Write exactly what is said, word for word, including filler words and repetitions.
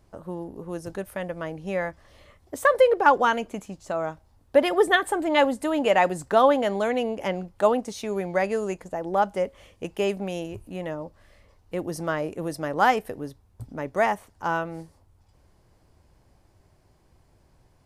who, who is a good friend of mine here, something about wanting to teach Torah. But it was not something I was doing it. I was going and learning and going to shiurim regularly because I loved it. It gave me, you know, it was my, it was my life. It was my breath. Um,